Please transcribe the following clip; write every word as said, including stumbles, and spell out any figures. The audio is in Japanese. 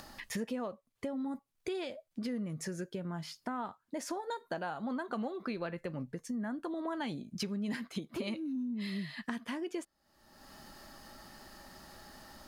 続けようって思ってじゅうねん続けました。でそうなったらもうなんか文句言われても別に何とも思わない自分になっていて、うん、あ田口